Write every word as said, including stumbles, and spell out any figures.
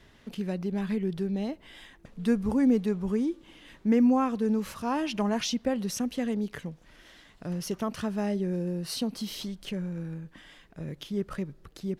qui va démarrer le deux mai, de brume et de bruit, mémoire de naufrage dans l'archipel de Saint-Pierre-et-Miquelon. Euh, c'est un travail euh, scientifique euh, euh, qui est, pré- qui est